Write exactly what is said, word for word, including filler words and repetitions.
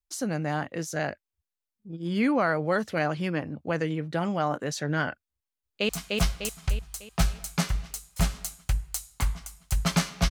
lesson in that is that you are a worthwhile human, whether you've done well at this or not. Eight, eight, eight, eight, eight, eight.